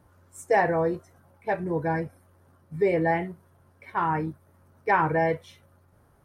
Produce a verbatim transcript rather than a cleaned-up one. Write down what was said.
steroid, cefnogaeth, felen, cau, garej.